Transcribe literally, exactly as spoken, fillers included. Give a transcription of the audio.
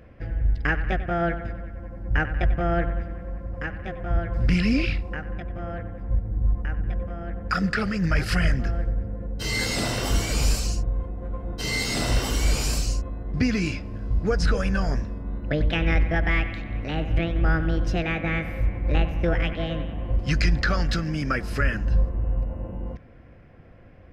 Octopod, octopod, octopod. Billy? Octopod, octopod. I'm coming, my friend. Billy, what's going on? We cannot go back. Let's drink more micheladas. Let's do again. You can count on me, my friend.